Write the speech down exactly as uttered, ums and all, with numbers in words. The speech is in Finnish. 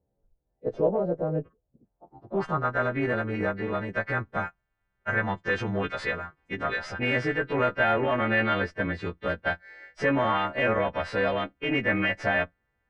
Et suomalaisethan nyt kustantaa tällä viidellä miljardilla niitä kämppäremontteja sun muita siellä Italiassa. Niin ja sitten tulee tää luonnon ennallistamisjuttu, että se maa Euroopassa, jolla on eniten metsää ja